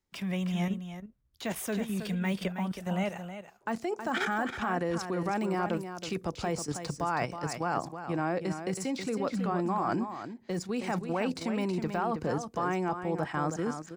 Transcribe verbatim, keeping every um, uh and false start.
convenient, convenient. Just so just that you so can make you can it onto the ladder. ladder. I think the I think hard the part is we're running out of cheaper places to buy as well. As well. You know, you know essentially, essentially what's going on is we have way too many developers buying up all the houses,